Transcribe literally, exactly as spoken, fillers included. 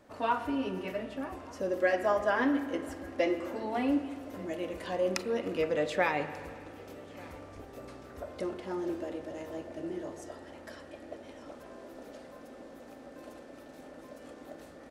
Coffee and give it a try. So the bread's all done. It's been cooling. I'm ready to cut into it and give it a try. Don't tell anybody, but I like the middle, so I'm gonna cut in the middle.